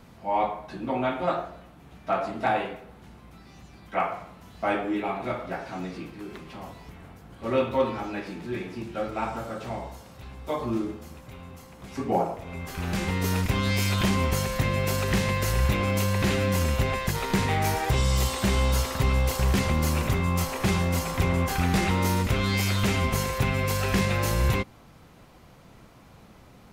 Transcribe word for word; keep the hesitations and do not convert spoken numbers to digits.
พอถึงตรงนั้นก็ตัดสินใจกลับไปบุรีรัมย์ก็อยากทำในสิ่งที่ตัวเองชอบก็เริ่มต้นทำในสิ่งที่ตัวเองที่รักแล้วก็ชอบก็คือฟุตบอล